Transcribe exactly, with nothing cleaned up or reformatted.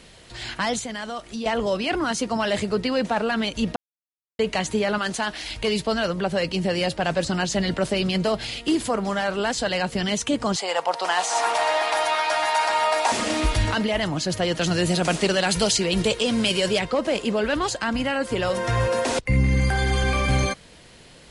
al Senado y al Gobierno, así como al Ejecutivo y Parlamento y de Castilla-La Mancha, que dispondrá de un plazo de quince días para personarse en el procedimiento y formular las alegaciones que considere oportunas. Ampliaremos esta y otras noticias a partir de las dos y veinte en Mediodía COPE y volvemos a mirar al cielo.